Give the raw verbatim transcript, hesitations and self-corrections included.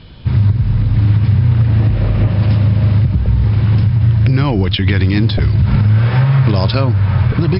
Know what you're getting into. Lotto, the big